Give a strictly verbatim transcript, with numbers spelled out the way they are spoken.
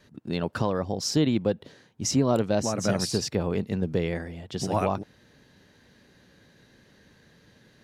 you know, color a whole city, but you see a lot of vests lot in of San vests. Francisco in, in the Bay Area, just like walk.